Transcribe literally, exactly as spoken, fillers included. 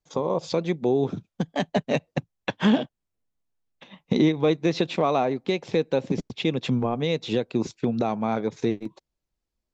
Só, só de boa. E, mas deixa eu te falar, e o que que você está assistindo ultimamente, já que os filmes da Marvel você